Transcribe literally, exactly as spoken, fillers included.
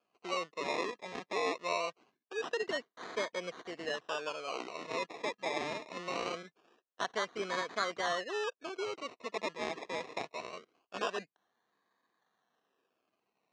feel great, and I thought, well, I'm just going to just sit in the studio for a little while. I'd sit there, and then after a few minutes I would go, oh, maybe I'll just take a breath for a second, and I would